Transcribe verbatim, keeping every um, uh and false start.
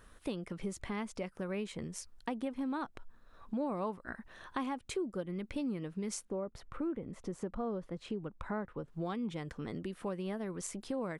think of his past declarations, I give him up. Moreover, I have too good an opinion of Miss Thorpe's prudence to suppose that she would part with one gentleman before the other was secured.